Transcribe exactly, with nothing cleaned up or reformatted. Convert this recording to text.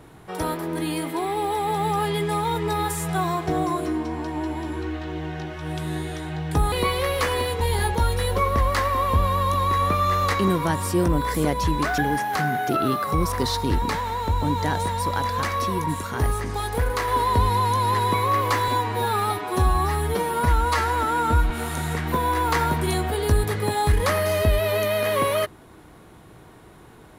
Так привольно нас с тобою, Innovation und Kreativität punkt de groß geschrieben und das zu attraktiven Preisen.